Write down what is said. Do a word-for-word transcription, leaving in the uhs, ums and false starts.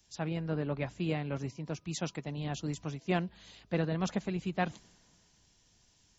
sabiendo de lo que hacía en los distintos pisos que tenía a su disposición, pero tenemos que felicitar